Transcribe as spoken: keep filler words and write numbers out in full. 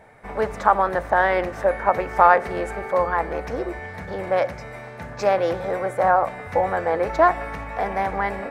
With Tom on the phone for probably five years before I met him, he met Jenny, who was our former manager, and then when